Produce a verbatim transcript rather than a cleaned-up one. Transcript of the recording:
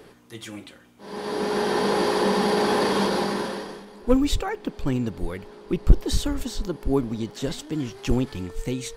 the jointer. When we start to plane the board, we put the surface of the board we had just finished jointing face